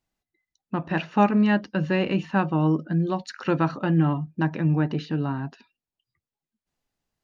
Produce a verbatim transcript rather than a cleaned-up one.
Mae perfformiad y dde-eithafol yn lot cryfach yno nag yng Ngweddill y Wlad.